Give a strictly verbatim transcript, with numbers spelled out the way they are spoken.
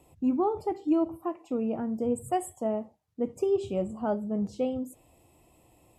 He worked at York factory under his sister Letitia's husband James.